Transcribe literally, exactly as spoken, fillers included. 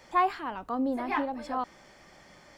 ใช่ค่ะแล้วก็มีหน้าที่รับผิดชอบ